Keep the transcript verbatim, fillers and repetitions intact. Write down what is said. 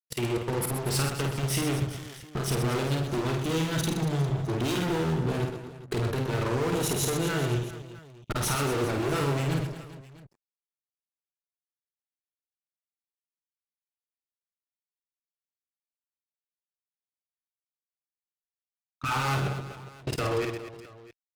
si yo puedo confesarte al principio, no sé, probablemente igual quieren así como pulirlo, ver que no tenga errores, etcétera, y más algo de calidad, obviamente. Ah, está bien.